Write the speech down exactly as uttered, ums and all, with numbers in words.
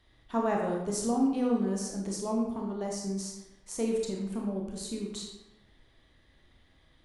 However, this long illness and this long convalescence saved him from all pursuit.